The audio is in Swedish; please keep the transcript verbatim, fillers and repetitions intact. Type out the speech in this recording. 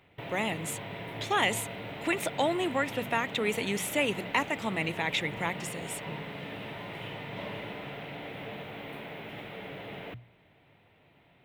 brands. Plus, Quince only works with factories that use safe and ethical manufacturing practices.